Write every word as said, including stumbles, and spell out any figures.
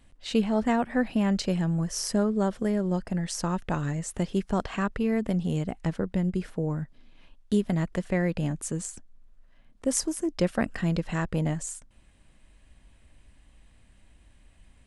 She held out her hand to him with so lovely a look in her soft eyes that he felt happier than he had ever been before, even at the fairy dances. This was a different kind of happiness.